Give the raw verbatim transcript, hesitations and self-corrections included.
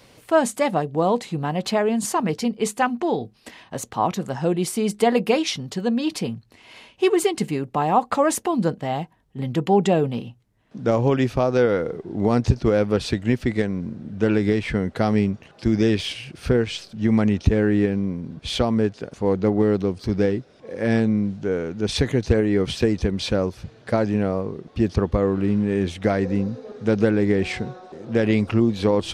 first ever World Humanitarian Summit in Istanbul, as part of the Holy See's delegation to the meeting. He was interviewed by our correspondent there, Linda Bordoni. The Holy Father wanted to have a significant delegation coming to this first humanitarian summit for the world of today. And uh, the Secretary of State himself, Cardinal Pietro Parolin, is guiding the delegation. That includes also